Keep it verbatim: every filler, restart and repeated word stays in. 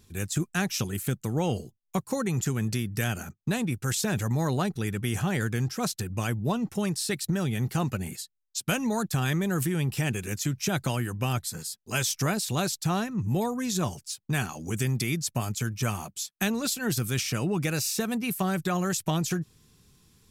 candidates who actually fit the role. According to Indeed data, ninety percent are more likely to be hired and trusted by one point six million companies. Spend more time interviewing candidates who check all your boxes. Less stress, less time, more results. Now, with Indeed Sponsored Jobs. And listeners of this show will get a seventy-five dollars sponsored